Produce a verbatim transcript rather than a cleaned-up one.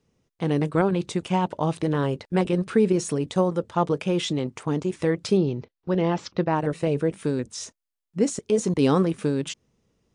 and a Negroni to cap off the night. Meghan previously told the publication in twenty thirteen, when asked about her favorite foods, "This isn't the only food